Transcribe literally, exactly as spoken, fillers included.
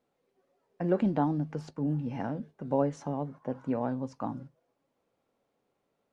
And looking down at the spoon he held, the boy saw that the oil was gone.